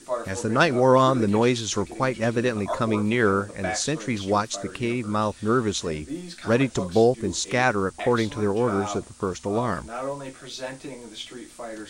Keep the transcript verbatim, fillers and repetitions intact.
As the night wore on, the noises were quite evidently coming nearer, and the sentries watched the cave mouth nervously, ready to bolt and scatter according to their orders at the first alarm. Not only presenting the Street Fighter